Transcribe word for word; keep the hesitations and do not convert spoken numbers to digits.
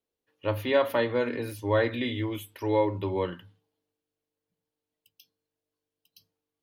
Raffia fiber is widely used throughout the world.